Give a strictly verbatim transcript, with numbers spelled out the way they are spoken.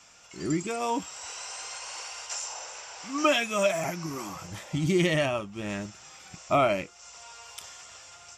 Here we go. Mega Aggron. Yeah, man. All right.